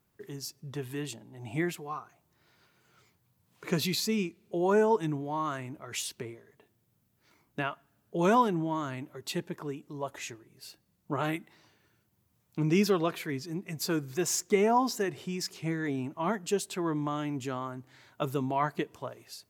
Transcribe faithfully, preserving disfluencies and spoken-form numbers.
is division. And here's why. Because you see, oil and wine are spared. Now, oil and wine are typically luxuries, right? And these are luxuries. And, and so the scales that he's carrying aren't just to remind John of the marketplace.